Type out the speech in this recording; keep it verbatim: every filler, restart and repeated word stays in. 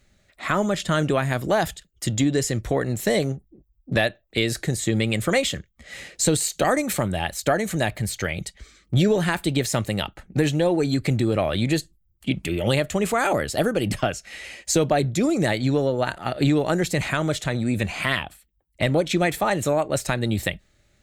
How much time do I have left to do this important thing that is consuming information? So starting from that, starting from that constraint, you will have to give something up. There's no way you can do it all. You just, you do you only have twenty-four hours. Everybody does. So by doing that, you will allow, uh, you will understand how much time you even have. And what you might find is a lot less time than you think.